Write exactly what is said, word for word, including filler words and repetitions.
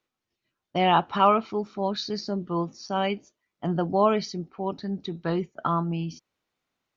There are powerful forces on both sides, and the war is important to both armies.